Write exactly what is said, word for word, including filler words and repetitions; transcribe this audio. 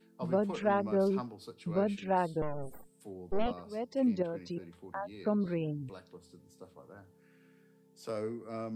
Bedraggled, bedraggled, neck wet and dirty, as from rain. Blacklisted and stuff like that. So, um,